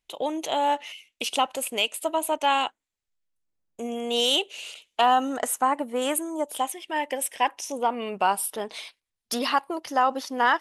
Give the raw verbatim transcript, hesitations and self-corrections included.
Und äh, ich glaube, das nächste, was er da. Nee, ähm, es war gewesen, jetzt lass mich mal das gerade zusammenbasteln. Die hatten, glaube ich, nach